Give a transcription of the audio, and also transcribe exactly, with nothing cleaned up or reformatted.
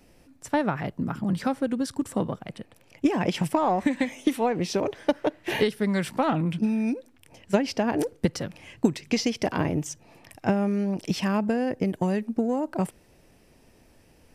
zwei Wahrheiten machen. Und ich hoffe, du bist gut vorbereitet. Ja, ich hoffe auch. Ich freue mich schon. Ich bin gespannt. Mhm. Soll ich starten? Bitte. Gut, Geschichte eins. Ähm, ich habe in Oldenburg auf